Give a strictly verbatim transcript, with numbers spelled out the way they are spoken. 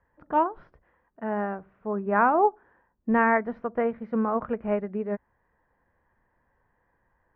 podcast uh, voor jou naar de strategische mogelijkheden die er